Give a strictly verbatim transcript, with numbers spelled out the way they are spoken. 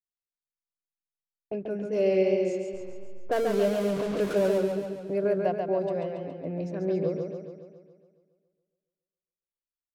Entonces, también encuentro como mi red de apoyo en en mis amigos.